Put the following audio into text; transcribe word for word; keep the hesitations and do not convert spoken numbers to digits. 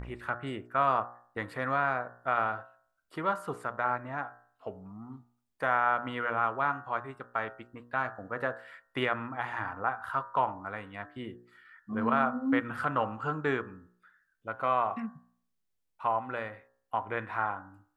ผิดครับพี่ก็อย่างเช่นว่าเอ่อคิดว่าสุดสัปดาห์เนี้ยผมจะมีเวลาว่างพอที่จะไปปิกนิกได้ผมก็จะเตรียมอาหารและข้าวกล่องอะไรอย่างเงี้ยพี่หอืรือว่าเป็นมขนมเครื่องดื่มแล้วก็ค่ะพร้อมเลยออกเดินทาง